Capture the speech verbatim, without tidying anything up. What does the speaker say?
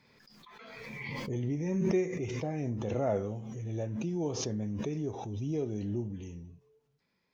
El vidente está enterrado en el antiguo cementerio judío de Lublin.